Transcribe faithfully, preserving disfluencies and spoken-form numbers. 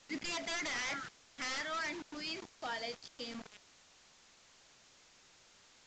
Educated at Harrow and Queen's College, Cambridge.